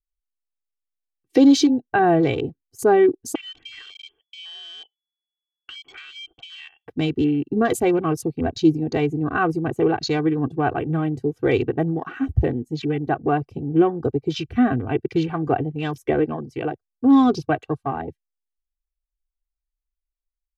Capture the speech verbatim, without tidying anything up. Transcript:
finishing early. So maybe you might say, when I was talking about choosing your days and your hours, you might say, well, actually, I really want to work like nine till three. But then what happens is you end up working longer because you can, right? Because you haven't got anything else going on. So you're like, oh, I'll just work till five.